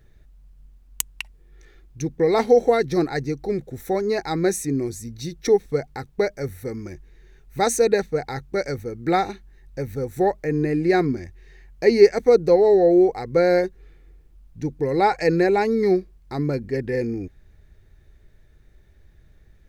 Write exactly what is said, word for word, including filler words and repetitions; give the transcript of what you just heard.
Dukplɔla xoxoa John Agyekum Kufuor nye ame si nɔ zi dzi tso ƒe akpe eve me va se ɖe ƒe akpe eve blaeve-vɔ-enelia me eye eƒe dɔwɔwɔwo abe dukplɔla ene la nyo ame geɖe nu.